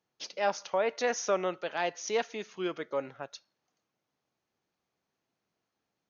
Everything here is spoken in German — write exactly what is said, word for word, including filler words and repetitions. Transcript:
Nicht erst heute, sondern bereits sehr viel früher begonnen hat.